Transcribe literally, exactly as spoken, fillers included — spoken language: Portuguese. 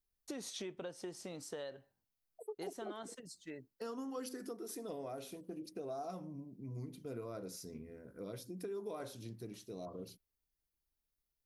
Assisti, pra ser sincero. Esse eu não assisti. Eu não gostei tanto assim, não. Eu acho Interestelar mu- muito melhor, assim. É, eu acho que Inter- eu gosto de Interestelar. Eu acho